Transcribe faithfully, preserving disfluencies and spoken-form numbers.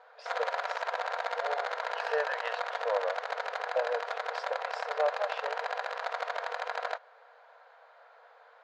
mister Beast. O iki senedir geçmişti ona. Evet, mister Beast'in zaten şey